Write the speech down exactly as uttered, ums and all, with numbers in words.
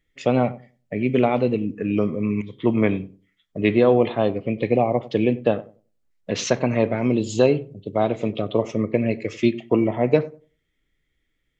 فانا اجيب العدد ال- اللي المطلوب منه. دي دي اول حاجه. فانت كده عرفت اللي انت السكن هيبقى عامل ازاي، وتبقى عارف انت هتروح في مكان هيكفيك كل حاجه.